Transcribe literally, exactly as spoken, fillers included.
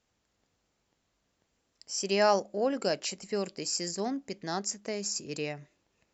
сериал ольга четвертый сезон пятнадцатая серия